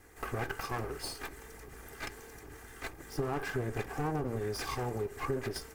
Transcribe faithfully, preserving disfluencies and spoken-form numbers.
correct colors. So actually the problem is how we print this